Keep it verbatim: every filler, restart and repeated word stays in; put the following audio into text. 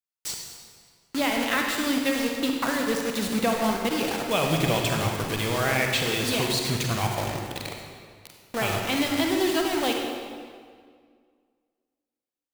Yeah, and actually there's a key part of this, which is we don't want video. Well, we could all turn off our video, or actually as yeah. hosts can turn off all our video. Right, uh, and, then, and then there's other, like,